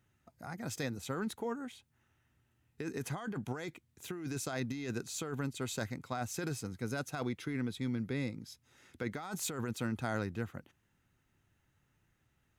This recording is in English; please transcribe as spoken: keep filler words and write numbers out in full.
I got to stay in the servants' quarters? It's hard to break through this idea that servants are second-class citizens, because that's how we treat them as human beings. But God's servants are entirely different.